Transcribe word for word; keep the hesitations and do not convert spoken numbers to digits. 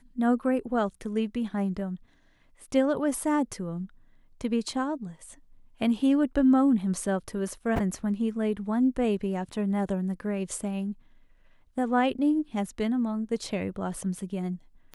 no great wealth to leave behind him. Still it was sad to him to be childless, and he would bemoan himself to his friends when he laid one baby after another in the grave, saying, "The lightning has been among the cherry blossoms again."